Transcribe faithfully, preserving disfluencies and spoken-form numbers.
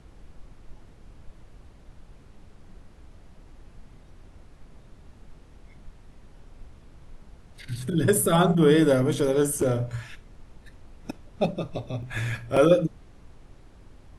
لسه عنده ايه ده يا باشا؟ ده لسه.